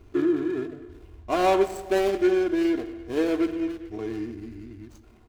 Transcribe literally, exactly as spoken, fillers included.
I was standing in a heavenly place.